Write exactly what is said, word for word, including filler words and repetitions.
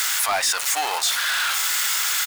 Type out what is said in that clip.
sacrifice of fools.